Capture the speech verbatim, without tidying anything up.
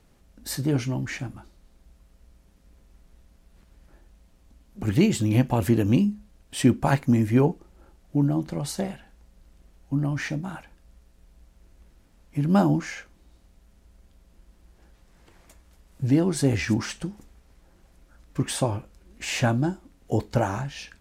se Deus não me chama. Porque diz, ninguém pode vir a mim se o Pai que me enviou o não trouxer, o não chamar. Irmãos, Deus é justo porque só chama ou traz